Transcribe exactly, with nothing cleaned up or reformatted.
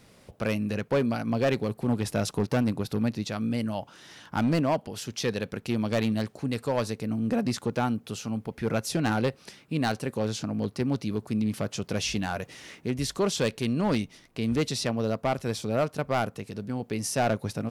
prendere. Poi ma- magari qualcuno che sta ascoltando in questo momento dice a me no, a me no, può succedere perché io magari in alcune cose che non gradisco tanto sono un po' più razionale, in altre cose sono molto emotivo e quindi mi faccio trascinare. Il discorso è che noi che invece siamo dalla parte, adesso dall'altra parte, che dobbiamo pensare a questa